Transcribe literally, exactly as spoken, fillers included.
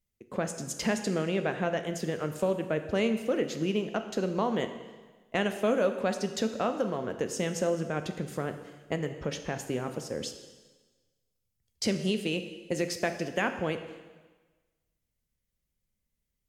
requested testimony about how that incident unfolded by playing footage leading up to the moment and a photo Quested took of the moment that Samsel is about to confront and then push past the officers. Tim Heaphy is expected at that point